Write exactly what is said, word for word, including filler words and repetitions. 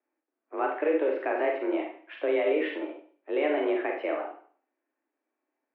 В открытую сказать мне, что я лишний, Лена не хотела.